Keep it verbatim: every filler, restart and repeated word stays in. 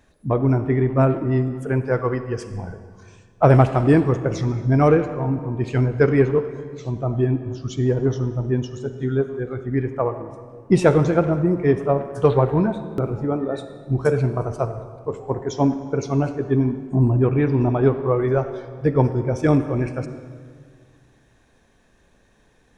vacuna antigripal y frente a COVID diecinueve. Además, también pues, personas menores con condiciones de riesgo son también subsidiarios, son también susceptibles de recibir esta vacunación. Y se aconseja también que estas dos vacunas las reciban las mujeres embarazadas, pues porque son personas que tienen un mayor riesgo, una mayor probabilidad de complicación con estas